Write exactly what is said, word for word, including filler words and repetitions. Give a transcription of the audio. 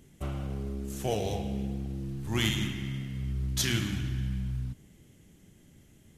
four, three, two,